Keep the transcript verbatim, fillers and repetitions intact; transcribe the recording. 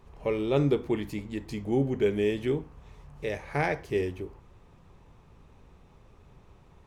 hollande politique ƴetti goobu daneejo e haakeejo